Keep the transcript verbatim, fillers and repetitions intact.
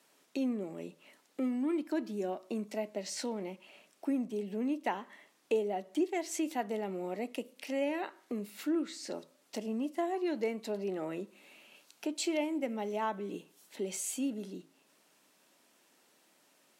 in noi, un unico Dio in tre persone, quindi l'unità e la diversità dell'amore che crea un flusso trinitario dentro di noi, che ci rende malleabili, flessibili.